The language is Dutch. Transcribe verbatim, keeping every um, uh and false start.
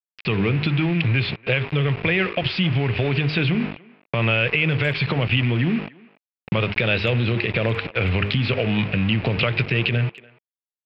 de run te doen. Dus hij heeft nog een player optie voor volgend seizoen van uh, eenenvijftig komma vier miljoen. Maar dat kan hij zelf dus ook. Hij kan ook ervoor kiezen om een nieuw contract te tekenen.